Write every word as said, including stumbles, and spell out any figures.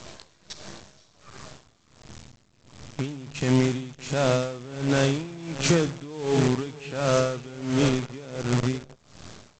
این که میری کعبه، نه این که دور کعبه میگردی.